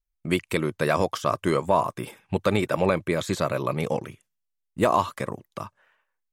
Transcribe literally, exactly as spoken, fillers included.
Vikkelyyttä ja hoksaa työ vaati, mutta niitä molempia sisarellani oli. Ja ahkeruutta.